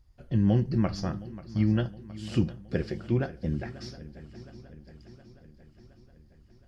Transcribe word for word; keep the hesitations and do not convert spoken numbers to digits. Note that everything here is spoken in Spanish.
en Mont-de-Marsan y una subprefectura en Dax.